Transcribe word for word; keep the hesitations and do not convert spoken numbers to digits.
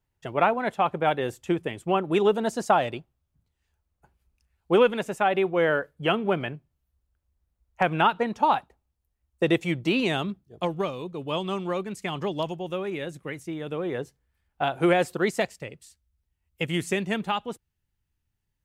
What I want to talk about is two things. One, we live in a society. We live in a society where young women have not been taught that if you D M yep. a rogue, a well-known rogue and scoundrel, lovable though he is, great C E O though he is, uh, who has three sex tapes, if you send him topless